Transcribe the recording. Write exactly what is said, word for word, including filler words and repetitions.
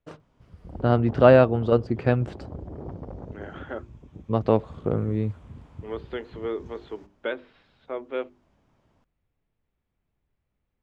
Da haben die drei Jahre umsonst gekämpft. Ja. Macht auch irgendwie. Und was denkst du, was so besser wäre